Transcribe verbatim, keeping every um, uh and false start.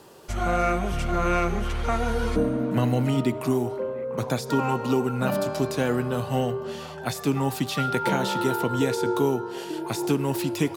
My mommy they grow, but I still no blow enough to put her in a home. I still know if he changed the car she get from years ago. I still know if he take